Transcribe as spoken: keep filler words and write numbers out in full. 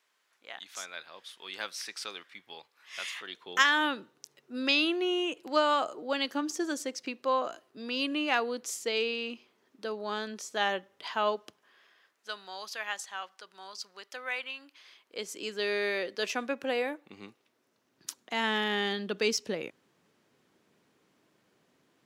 Yeah. You find that helps? Well, you have six other people. That's pretty cool. Um, mainly, well, when it comes to the six people, mainly I would say the ones that help the most or has helped the most with the writing is either the trumpet player mm-hmm. and the bass player.